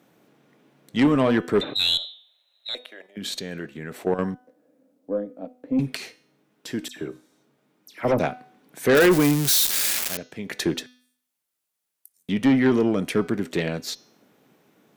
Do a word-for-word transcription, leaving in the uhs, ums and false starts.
You and all your personnel check your new standard uniform wearing a pink tutu. How about that? Fairy wings and a pink tutu. You do your little interpretive dance.